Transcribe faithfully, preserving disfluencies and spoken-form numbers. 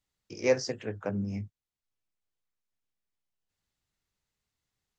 Air से trip करनी है।